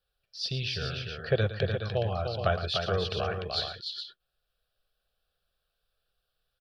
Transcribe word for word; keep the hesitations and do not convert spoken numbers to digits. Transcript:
Seizure could have been caused by the strobe lights.